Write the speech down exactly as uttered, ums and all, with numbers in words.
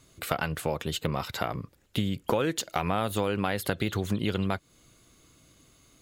verantwortlich gemacht haben. Die Goldammer soll Meister Beethoven ihren